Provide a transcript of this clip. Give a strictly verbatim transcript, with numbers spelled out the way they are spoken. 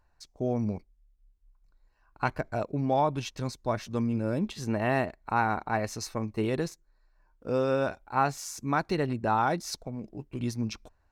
como a, a, o modo de transporte dominantes, né, a, a essas fronteiras, uh, as materialidades, como o turismo de